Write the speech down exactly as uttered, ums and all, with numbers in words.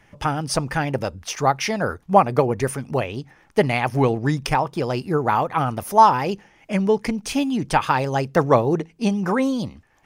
upon some kind of obstruction or want to go a different way, the nav will recalculate your route on the fly and will continue to highlight the road in green.